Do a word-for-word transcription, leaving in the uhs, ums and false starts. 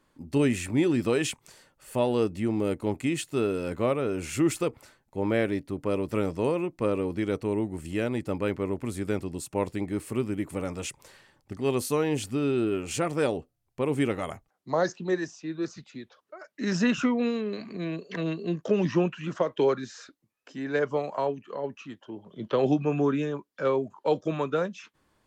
dois mil e dois fala de uma conquista agora justa, com mérito para o treinador, para o diretor Hugo Viana e também para o presidente do Sporting, Frederico Varandas. Declarações de Jardel, para ouvir agora. Mais que merecido esse título. Existe um, um, um conjunto de fatores que levam ao, ao título. Então, o Rubem Amorim é o, é o comandante,